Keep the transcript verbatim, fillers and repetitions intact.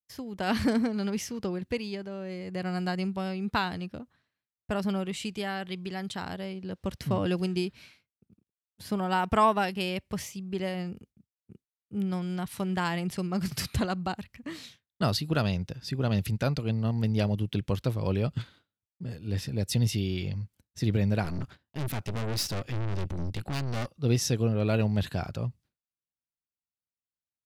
vissuta, non hanno vissuto quel periodo ed erano andati un po' in panico, però sono riusciti a ribilanciare il portfolio, mm. quindi sono la prova che è possibile non affondare, insomma, con tutta la barca. No, sicuramente, sicuramente, fin tanto che non vendiamo tutto il portafolio, le, le azioni si, si riprenderanno. E infatti poi questo è uno dei punti. Quando dovesse crollare un mercato,